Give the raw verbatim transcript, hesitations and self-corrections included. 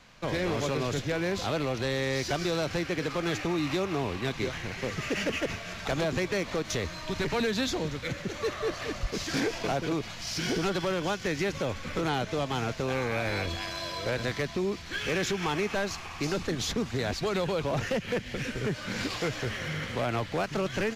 No, ¿Qué? No, son los especiales. A ver, los de cambio de aceite que te pones tú y yo, no, Iñaki. Cambio de aceite de coche. ¿Tú te pones eso? Ah, ¿tú, tú no te pones guantes y esto. Tú nada, tú a mano, tú. Eh, es que tú eres un manitas y no te ensucias. Bueno, bueno. Bueno, cuatro treinta.